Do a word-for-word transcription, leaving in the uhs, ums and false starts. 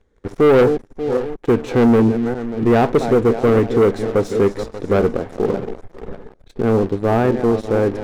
four to determine the opposite of the quantity two x plus six divided by four. So now we'll divide both sides